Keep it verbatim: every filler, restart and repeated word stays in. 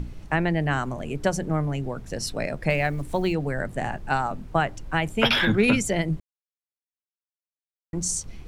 I'm an anomaly. It doesn't normally work this way, okay? I'm fully aware of that. Uh, but I think the reason